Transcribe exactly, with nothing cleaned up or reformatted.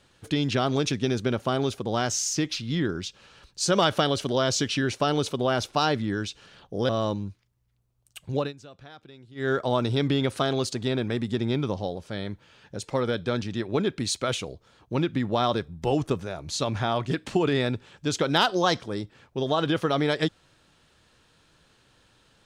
John Lynch, again, has been a finalist for the last six years, semifinalist for the last six years, finalist for the last five years. Um, what ends up happening here on him being a finalist again and maybe getting into the Hall of Fame as part of that Dungy deal? Wouldn't it be special? Wouldn't it be wild if both of them somehow get put in this guy? Not likely, with a lot of different, I mean, I,